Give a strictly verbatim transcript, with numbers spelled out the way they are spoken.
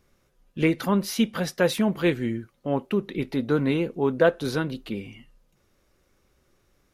Les trente-six prestations prévues ont toutes été données aux dates indiquées.